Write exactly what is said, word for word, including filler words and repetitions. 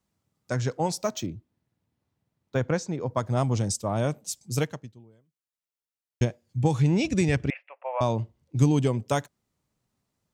Takže on stačí. To je presný opak náboženstva. A ja zrekapitulujem, že Boh nikdy nepristupoval k ľuďom tak,